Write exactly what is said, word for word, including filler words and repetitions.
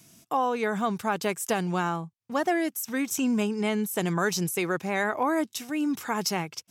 all your home projects done well. Whether it's routine maintenance and emergency repair or a dream project,